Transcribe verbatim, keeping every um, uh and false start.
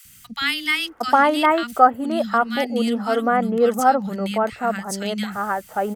तपाईँलाई कहिले आफू उनीहरूमा निर्भर हुनुपर्छ भन्ने थाहा छैन।